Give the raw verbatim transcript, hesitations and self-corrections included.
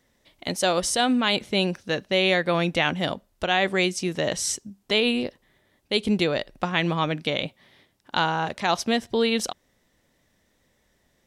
And so some might think that they are going downhill, but I raise you this. They they can do it behind Mouhamed Gueye. Uh, Kyle Smith believes